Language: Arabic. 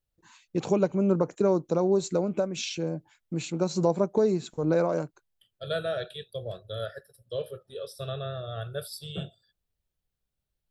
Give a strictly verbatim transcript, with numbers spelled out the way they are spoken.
يدخل لك منه البكتيريا والتلوث لو انت مش مش مجسس ضوافرك كويس، ولا ايه رايك؟ لا لا اكيد طبعا، ده حته الضوافر دي اصلا انا عن نفسي